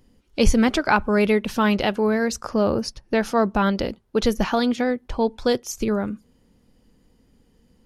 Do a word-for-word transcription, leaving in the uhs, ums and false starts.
A symmetric operator defined everywhere is closed, therefore bounded, which is the Hellinger-Toeplitz theorem.